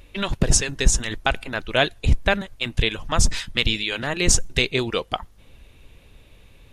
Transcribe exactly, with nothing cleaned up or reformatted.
Los pinos presentes en el parque natural están entre los más meridionales de Europa.